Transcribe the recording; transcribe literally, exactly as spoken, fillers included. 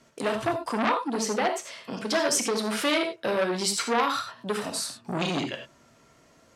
Et leur point commun de ces dates, on peut dire, c'est qu'elles ont fait euh, l'histoire de France. Oui.